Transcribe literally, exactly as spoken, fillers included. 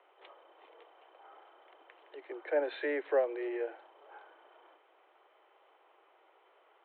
You can kind of see from the uh,